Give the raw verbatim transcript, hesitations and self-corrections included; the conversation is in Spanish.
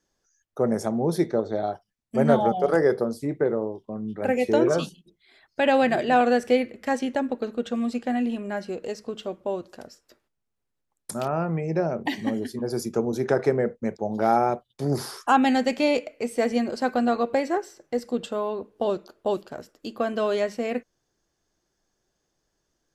con esa música, o sea, bueno, de pronto No, reggaetón sí, pero con reggaetón rancheras, sí. Pero bueno, la verdad es que casi tampoco escucho música en el gimnasio, escucho podcast. ah, mira, no, yo sí necesito música que me, me ponga, puf, A menos de que esté haciendo, o sea, cuando hago pesas, escucho pod- podcast. Y cuando voy a hacer